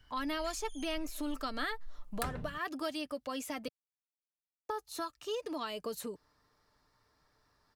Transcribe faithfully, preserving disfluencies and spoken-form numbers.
अनावश्यक ब्याङ्क शुल्कमा बर्बाद गरिएको पैसा देखेर त चकित भएको छु।